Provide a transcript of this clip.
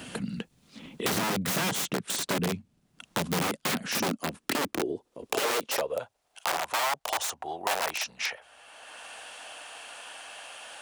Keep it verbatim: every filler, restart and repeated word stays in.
is an exhaustive study of the action of people upon each other and of all possible relationships.